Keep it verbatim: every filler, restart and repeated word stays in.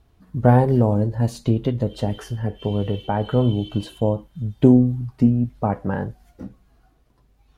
Brian Loren has stated that Jackson had provided background vocals for "Do the Bartman".